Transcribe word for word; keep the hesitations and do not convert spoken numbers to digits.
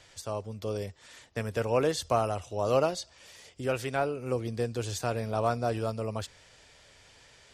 Estaba a punto de, de meter goles para las jugadoras y yo al final lo que intento es estar en la banda ayudando lo más